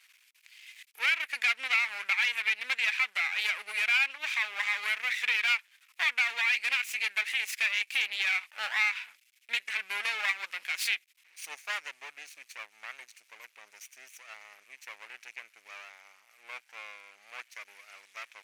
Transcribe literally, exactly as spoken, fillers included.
weerarka gaadmada ah oo dhacay habeennimadii Axadda ayaa ugu yaraan waxa uu ahaa weerar xiriir ah oo dhaawacay ganacsiga dalxiiska ee Kenya oo ah mid halbowlo ah waddankaasi. So far, the bodies which have managed to collect on the streets and which have already taken to the local mortuary are that of